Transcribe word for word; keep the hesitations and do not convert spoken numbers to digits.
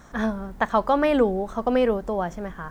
แต่เขาก็ไม่รู้เขาก็ไม่รู้ตัวใช่ไหมคะ